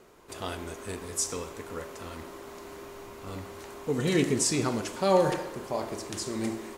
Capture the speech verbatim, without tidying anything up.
time that it, it's still at the correct time. Um, over here you can see how much power the clock is consuming.